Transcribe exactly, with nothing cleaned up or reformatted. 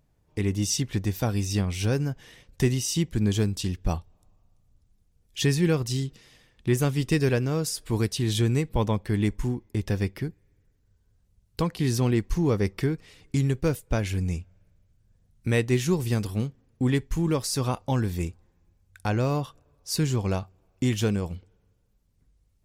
Et les disciples des pharisiens jeûnent, tes disciples ne jeûnent-ils pas ? Jésus leur dit, les invités de la noce pourraient-ils jeûner pendant que l'époux est avec eux ? Tant qu'ils ont l'époux avec eux, ils ne peuvent pas jeûner. Mais des jours viendront où l'époux leur sera enlevé. Alors, ce jour-là, ils jeûneront.